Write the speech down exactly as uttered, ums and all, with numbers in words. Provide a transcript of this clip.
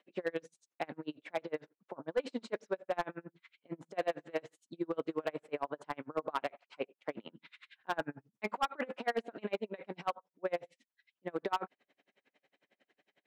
teachers and we try to form relationships with them instead of this, you will do what I say all the time, robotic type training. Um, and cooperative care is something I think that can help with, you know, dog